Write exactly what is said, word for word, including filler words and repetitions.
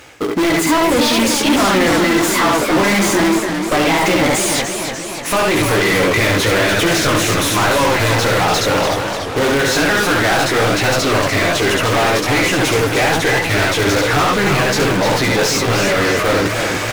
Men's health issues in honor of Men's Health Awareness Month right after this. Funding for E O Cancer Answers comes from Smilo Cancer Hospital, where their Center for Gastrointestinal Cancers provides patients with gastric cancers a comprehensive multidisciplinary approach